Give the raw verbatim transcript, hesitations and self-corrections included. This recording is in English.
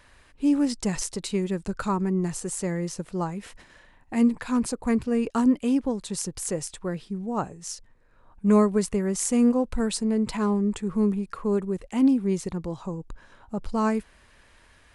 He was destitute of the common necessaries of life, and consequently unable to subsist where he was, nor was there a single person in town to whom he could, with any reasonable hope, apply